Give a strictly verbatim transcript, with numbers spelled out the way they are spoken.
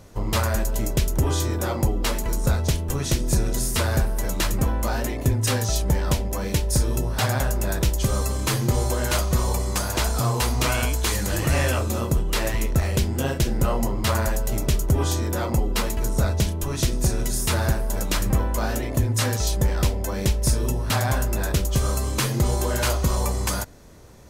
My mind keep the bullshit out my way, cause I just push it to the side. Feel like nobody can touch me, I'm way too high. Not in trouble in the world, oh my, oh my. Been a hell of a day, ain't nothing on my mind. Keep the bullshit out my way, cause I just push it to the side. Feel like nobody can touch me, I'm way too high. Not in trouble in the world, oh my.